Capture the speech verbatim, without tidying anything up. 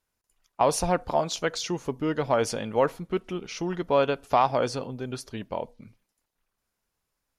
Außerhalb Braunschweigs schuf er Bürgerhäuser in Wolfenbüttel, Schulgebäude, Pfarrhäuser und Industriebauten.